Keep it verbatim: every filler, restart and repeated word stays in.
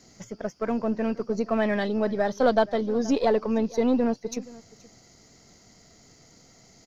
Se trasporre un contenuto così com'è in una lingua diversa lo adatta agli usi e alle convenzioni di uno specifico